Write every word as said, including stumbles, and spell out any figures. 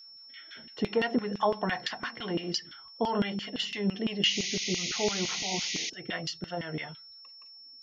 Together with Albrecht Achilles, Ulrich assumed leadership of the imperial forces against Bavaria.